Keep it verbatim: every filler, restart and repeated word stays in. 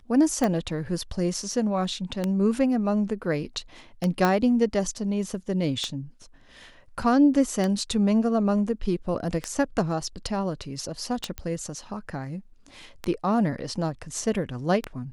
When a senator whose place is in Washington, moving among the great and guiding the destinies of the nations, condescends to mingle among the people and accept the hospitalities of such a place as Hawkeye, the honor is not considered a light one.